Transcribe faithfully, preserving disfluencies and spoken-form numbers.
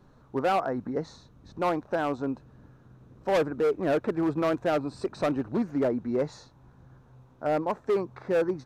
without A B S, it's nine thousand five and a bit. You know, Kedra was nine thousand six hundred with the A B S. Um, I think uh, these